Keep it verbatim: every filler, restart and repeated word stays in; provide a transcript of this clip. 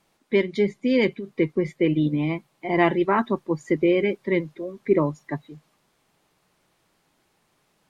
Per gestire tutte queste linee era arrivato a possedere trentuno piroscafi.